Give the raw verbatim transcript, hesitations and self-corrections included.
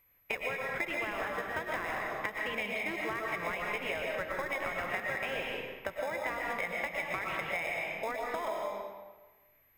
It works pretty well as a sundial, as seen in two black and white videos recorded on November eighth, the four thousand second Martian day, or Sol.